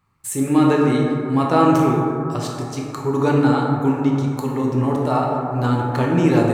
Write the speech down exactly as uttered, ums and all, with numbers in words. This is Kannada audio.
ಸಿನಿಮಾದಲ್ಲಿ ಮತಾಂಧ್ರು ಅಷ್ಟು ಚಿಕ್ಕ ಹುಡುಗನ್ನ ಗುಂಡಿಕ್ಕಿ ಕೊಲ್ಲೋದು ನೋಡ್ತಾ ನಾನು ಕಣ್ಣೀರಾದೆ.